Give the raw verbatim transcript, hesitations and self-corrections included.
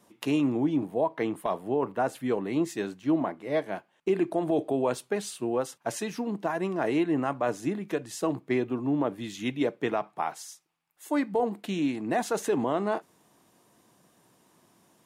quem o invoca em favor das violências de uma guerra, ele convocou as pessoas a se juntarem a ele na Basílica de São Pedro numa vigília pela paz. Foi bom que, nessa semana,